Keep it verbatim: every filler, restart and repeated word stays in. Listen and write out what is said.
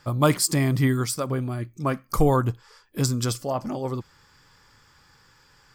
a mic stand here so that way my mic cord isn't just flopping all over the